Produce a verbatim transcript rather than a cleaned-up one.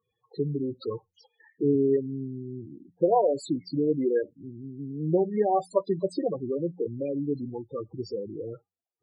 che brutto. E, però sì, ti devo dire, non mi ha fatto impazzire, ma sicuramente è meglio di molte altre serie. Eh.